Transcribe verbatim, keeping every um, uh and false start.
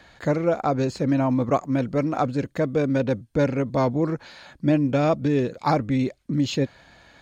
كر أب سميناو مبرق ملبرن أب زركب مدبر بابور من دا بعربي مشت